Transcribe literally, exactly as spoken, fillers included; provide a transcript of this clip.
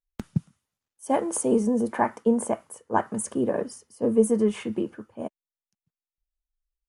Certain seasons attract insects, like mosquitoes, so visitors should be prepared.